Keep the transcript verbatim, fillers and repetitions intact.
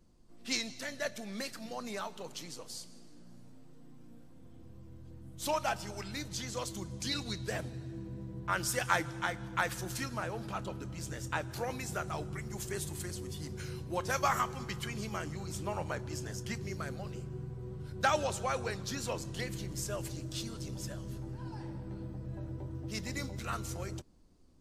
He intended to make money out of Jesus, so that he would leave Jesus to deal with them and say, I, I, I fulfilled my own part of the business. I promise that I will bring you face to face with him. Whatever happened between him and you is none of my business. Give me my money. That was why when Jesus gave himself, he killed himself. He didn't plan for it.